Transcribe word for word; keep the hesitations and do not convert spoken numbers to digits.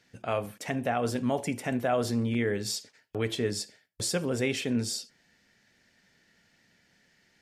of ten thousand, multi ten thousand years, which is civilizations